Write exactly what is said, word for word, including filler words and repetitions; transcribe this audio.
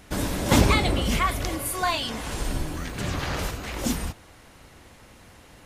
An enemy has been slain.